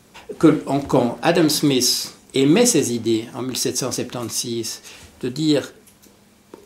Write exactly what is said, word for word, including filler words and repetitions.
Que, quand Adam Smith émet ces idées en mille sept cent soixante-seize, de dire